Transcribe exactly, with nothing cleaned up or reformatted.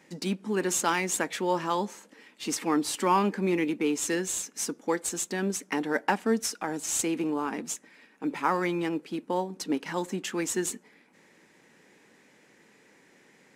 to depoliticize sexual health. She's formed strong community bases, support systems, and her efforts are saving lives, empowering young people to make healthy choices